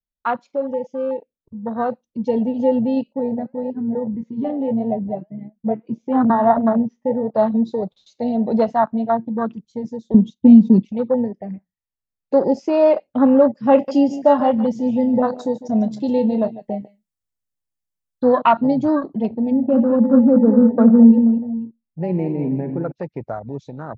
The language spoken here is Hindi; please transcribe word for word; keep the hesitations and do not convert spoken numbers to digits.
आजकल जैसे बहुत जल्दी-जल्दी कोई ना कोई हम लोग डिसीज़न लेने लग जाते हैं, बट इससे हमारा मन स्थिर होता है, हम सोचते हैं ब जैसा आपने कहा कि बहुत अच्छे से सोचते हैं, सोचने को मिलता है। तो उससे हम लोग हर चीज़ का हर डिसीज़न बहुत सोच समझ के लेने लगते हैं। तो आपने जो रिकमेंड किया था वो तो मैं ज़रूर पढ़ूँगी। नहीं, नहीं, नहीं, मेरे को लगता है किताबों से ना